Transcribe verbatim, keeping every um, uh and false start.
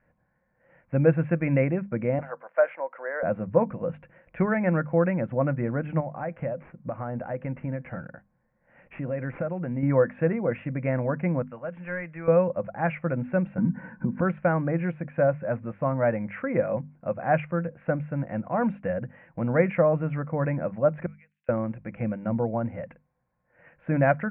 The Mississippi native began her professional career as a vocalist, touring and recording as one of the original Ikettes behind Ike and Tina Turner. She later settled in New York City, where she began working with the legendary duo of Ashford and Simpson, who first found major success as the songwriting trio of Ashford, Simpson, and Armstead when Ray Charles's recording of Let's Go Get Stoned became a number one hit. Soon after,